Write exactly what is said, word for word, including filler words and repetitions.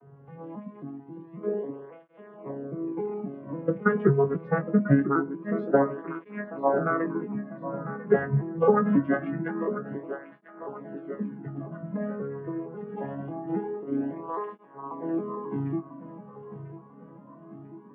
The printer will detect the paper with two steps automatically. Then, lower projection and lower projection and lower projection and lower projection.